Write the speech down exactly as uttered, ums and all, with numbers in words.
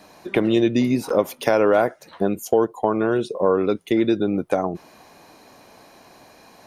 The communities of Cataract and Four Corners are located in the town.